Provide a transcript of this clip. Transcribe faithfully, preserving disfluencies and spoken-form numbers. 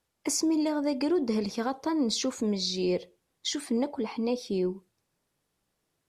Asmi lliɣ d agrud helkeɣ aṭṭan n cuf mejjir, cuffen akk leḥnak-iw.